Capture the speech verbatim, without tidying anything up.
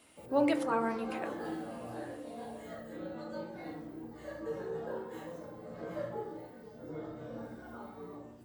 Won't get flour on your coat.